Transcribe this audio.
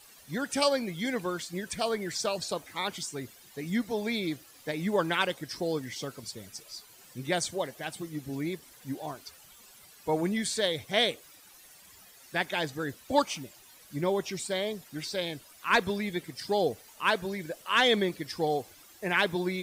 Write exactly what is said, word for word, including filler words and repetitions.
You're telling the universe and you're telling yourself subconsciously that you believe that you are not in control of your circumstances. And guess what? If that's what you believe, you aren't. But when you say, hey, that guy's very fortunate, you know what you're saying? You're saying, I believe in control. I believe that I am in control, and I believe